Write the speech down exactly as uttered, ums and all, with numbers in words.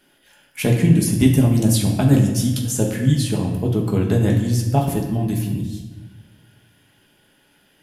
Chacune de ces déterminations analytiques s'appuie sur un protocole d'analyse parfaitement défini.